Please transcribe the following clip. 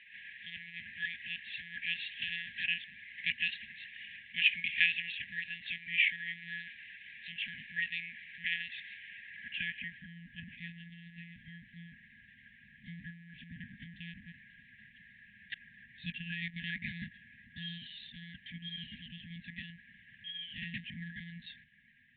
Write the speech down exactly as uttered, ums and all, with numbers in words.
on rapid surges uh, at a good distance, which can be hazardous to breathe in, so be sure you wear some sort of breathing mask to protect you from inhaling all the harmful odors or whatever comes out of it. So today what I got is uh, two water bottles once again, and two more guns.